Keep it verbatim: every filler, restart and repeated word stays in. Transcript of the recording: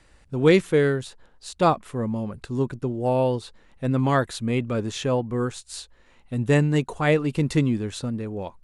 The wayfarers stopped for a moment to look at the walls and the marks made by the shell bursts, and then they quietly continued their Sunday walk.